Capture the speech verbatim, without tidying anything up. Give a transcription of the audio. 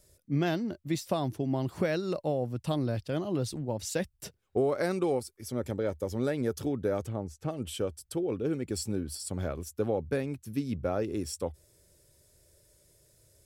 Men visst fan får man skäll av tandläkaren alldeles oavsett. Och ändå, som jag kan berätta, som länge trodde att hans tandkött tålde hur mycket snus som helst. Det var Bengt Wiberg i Stockholm.